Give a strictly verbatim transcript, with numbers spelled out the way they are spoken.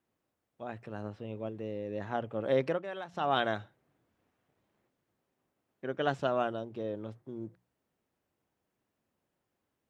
Buah, es que las dos son igual de, de hardcore. Eh, creo que la sabana. Creo que la sabana, aunque no.